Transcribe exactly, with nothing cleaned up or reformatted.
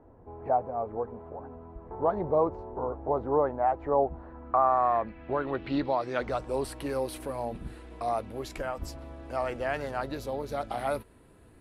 captain I was working for. Running boats were, was really natural. Um, working with people, I think I got those skills from uh, Boy Scouts and like that, and I just always had, I had a